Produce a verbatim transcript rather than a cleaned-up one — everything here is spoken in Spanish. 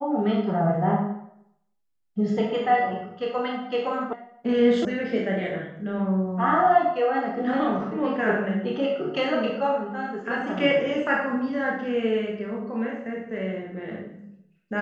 Un momento, la verdad. ¿Y usted qué tal? ¿Qué comen? ¿Qué comen? Eh, soy vegetariana, no. ¡Ay, qué bueno! Qué no bueno, como carne. ¿Y qué, qué es lo que comen entonces? Así que esa comida que, que vos comés, este, me,